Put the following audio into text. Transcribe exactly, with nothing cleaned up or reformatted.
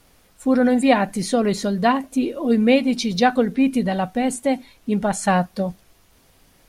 Furono inviati solo i soldati o i medici già colpiti dalla peste in passato.